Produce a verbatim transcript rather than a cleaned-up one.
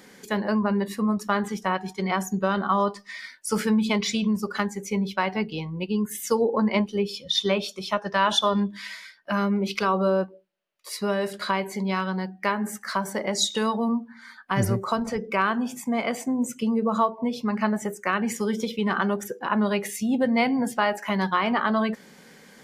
Dann irgendwann mit fünfundzwanzig, da hatte ich den ersten Burnout, so für mich entschieden, so kann es jetzt hier nicht weitergehen. Mir ging es so unendlich schlecht. Ich hatte da schon, ähm, ich glaube, zwölf, dreizehn Jahre eine ganz krasse Essstörung. Also mhm. konnte gar nichts mehr essen. Es ging überhaupt nicht. Man kann das jetzt gar nicht so richtig wie eine Anorexie benennen. Es war jetzt keine reine Anorexie.